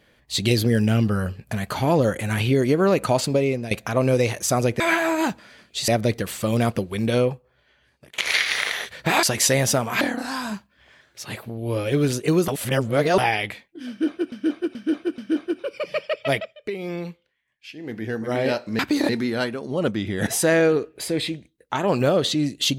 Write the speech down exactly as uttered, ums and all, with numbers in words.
She gives me her number and I call her and I hear, you ever like call somebody and like, I don't know, they it sounds like they, ah! She's have like their phone out the window. Like, ah! It's like saying something. Ah! It's like, whoa, it was, it was a flag. Like, bing. She may be here. Maybe, right? I, maybe, maybe I don't want to be here. So, so she, I don't know. She, she